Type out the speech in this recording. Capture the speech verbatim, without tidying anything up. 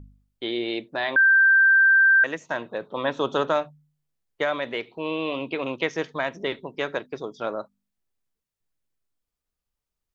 कि बैंक थे, तो मैं सोच रहा था क्या मैं देखूं उनके उनके सिर्फ मैच देखूं क्या करके सोच रहा था।